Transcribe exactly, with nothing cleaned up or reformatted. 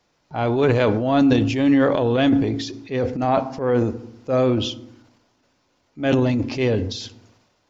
I would have won the Junior Olympics if not for those meddling kids.